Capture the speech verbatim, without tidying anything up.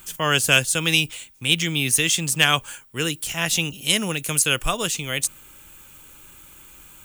as far as uh, so many major musicians now really cashing in when it comes to their publishing rights.